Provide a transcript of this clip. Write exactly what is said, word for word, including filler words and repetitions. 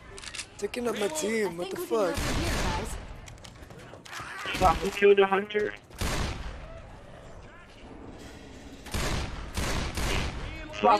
Taking up my team, what the fuck? Papa killed a hunter. Papa